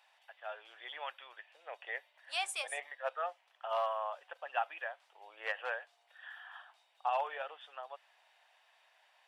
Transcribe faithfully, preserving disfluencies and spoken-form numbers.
अच्छा, you really want to listen? Okay. Yes, yes. मैंने एक लिखा था, इट्स अ पंजाबी रैप, तो ये ऐसा है, आओ यारो सुना मत